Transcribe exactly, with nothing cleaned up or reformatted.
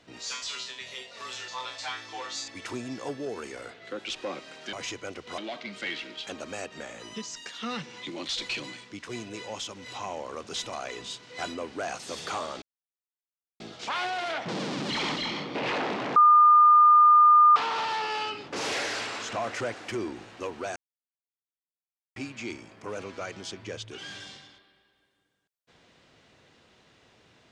Sensors indicate cruisers on attack course. Between a warrior, Doctor Spock, Starship Enterprise, unlocking phasers, and a madman. It's Khan. He wants to kill me. Between the awesome power of the skies and the wrath of Khan. Fire! Star Trek two, The Wrath. P G, parental guidance suggested.